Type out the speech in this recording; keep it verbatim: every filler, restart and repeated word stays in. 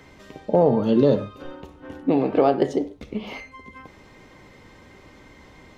Oh, hello. Non mi trovate c'è.